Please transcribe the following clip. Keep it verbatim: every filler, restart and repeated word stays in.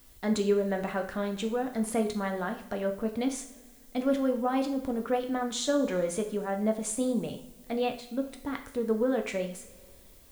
And do you remember how kind you were, and saved my life by your quickness, and went away riding upon a great man's shoulder as if you had never seen me, and yet looked back through the willow trees?